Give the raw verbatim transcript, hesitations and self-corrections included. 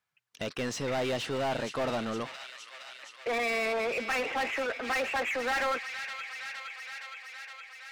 E quen se vai axudar, recórdanolo. Eh, vais, a, vais a axudar os